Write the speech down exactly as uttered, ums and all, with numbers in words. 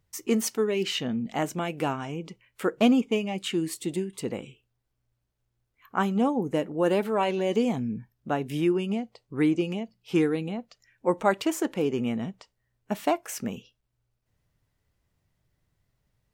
inspiration as my guide for anything I choose to do today. I know that whatever I let in, by viewing it, reading it, hearing it, or participating in it, affects me.